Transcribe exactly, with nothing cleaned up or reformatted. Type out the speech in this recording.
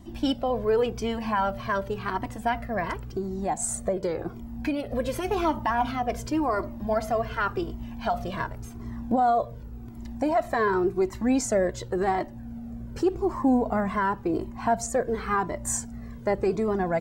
People really do have healthy habits, is that correct? Yes, they do. Can you, would you say they have bad habits too, or more so happy, healthy habits? Well, they have found with research that people who are happy have certain habits that they do on a regular